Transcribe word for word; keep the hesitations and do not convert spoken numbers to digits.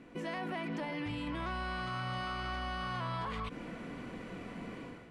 Se efecto el vino.